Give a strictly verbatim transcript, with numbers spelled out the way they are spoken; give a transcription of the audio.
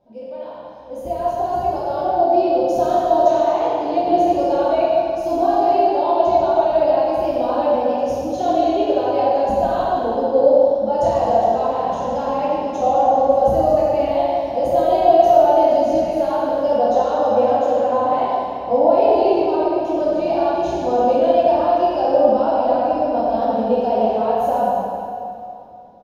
गिर पड़ा। इससे आसपास के मकानों को भी नुकसान पहुंचा है। दिल्ली पुलिस के मुताबिक सुबह करीब नौ बजे बापानगर इलाके से इमारत ढहने की सूचना मिली थी। बता दें अब तक सात लोगों को बचाया जा चुका है। आशंका है कि कुछ और लोग फंसे हो सकते हैं। स्थानीय पुलिस और अन्य एजेंसियों के साथ मिलकर बचाव अभियान चल रहा है। वहीं दिल्ली के भावी मुख्यमंत्री आतिश मरलेना ने कहा कि करोल बाग इलाके में मकान गिरने का यह हादसा